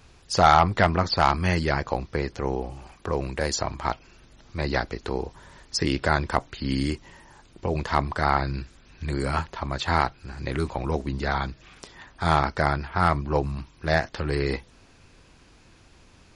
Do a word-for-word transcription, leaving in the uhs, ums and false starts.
สามการรักษาแม่ยายของเปโตรพระองค์ได้สัมผัสแม่ยายเปโตรสี่การขับผีพระองค์ทำการเหนือธรรมชาติในเรื่องของโลกวิญญาณห้าการห้ามลมและทะเล